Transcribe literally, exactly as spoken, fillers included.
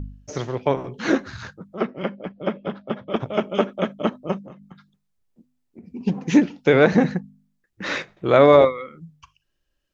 في الحوض. تمام. اللي هو